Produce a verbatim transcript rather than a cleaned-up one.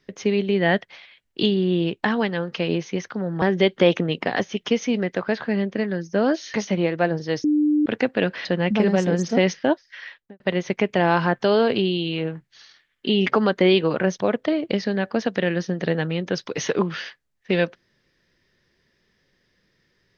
flexibilidad y, ah, bueno, aunque ahí sí es como más de técnica, así que si me toca escoger entre los dos, que sería el baloncesto. ¿Por qué? Pero suena que el Baloncesto. baloncesto me parece que trabaja todo y, y como te digo, transporte es una cosa, pero los entrenamientos, pues, uff, sí me